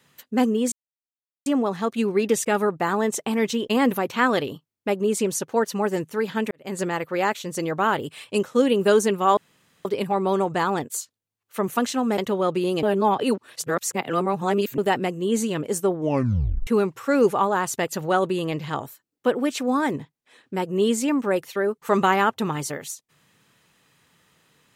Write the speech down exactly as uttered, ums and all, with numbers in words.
Magnesium will help you rediscover balance, energy, and vitality. Magnesium supports more than three hundred enzymatic reactions in your body, including those involved in hormonal balance. From functional mental well-being that magnesium is the one to improve all aspects of well-being and health. But which one? Magnesium Breakthrough from Bioptimizers.